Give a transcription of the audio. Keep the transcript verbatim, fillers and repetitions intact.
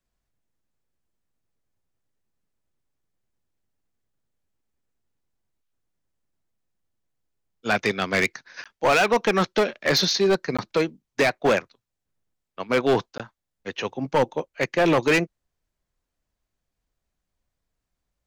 Latinoamérica. Por algo que no estoy, eso sí de que no estoy de acuerdo, no me gusta, me choca un poco, es que a los gringos